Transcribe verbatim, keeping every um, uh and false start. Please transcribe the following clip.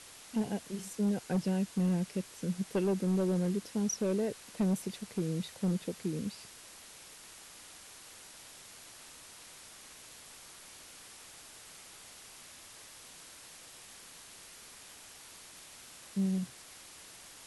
Aa, ismini acayip merak ettim. Hatırladığında bana lütfen söyle. Teması çok iyiymiş, konu çok iyiymiş. Hmm.